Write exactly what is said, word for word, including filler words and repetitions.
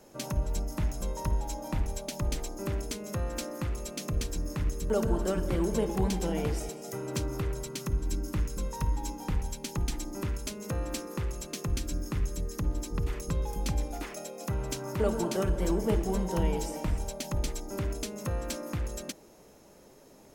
locutor t v punto es locutor t v punto es